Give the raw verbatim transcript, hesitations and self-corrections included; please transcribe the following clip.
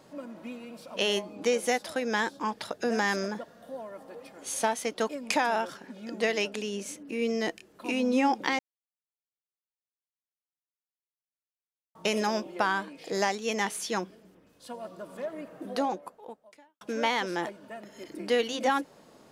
et des êtres humains entre eux-mêmes. Ça, c'est au cœur de l'Église, une union et non pas l'aliénation. Donc, au cœur même de l'identité